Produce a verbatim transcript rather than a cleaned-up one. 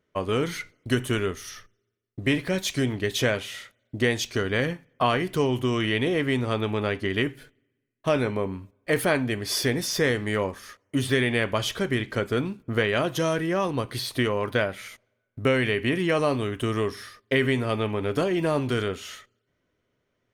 alır, götürür. Birkaç gün geçer. Genç köle, ait olduğu yeni evin hanımına gelip, "Hanımım, efendimiz seni sevmiyor. Üzerine başka bir kadın veya cariye almak istiyor," der. Böyle bir yalan uydurur. Evin hanımını da inandırır.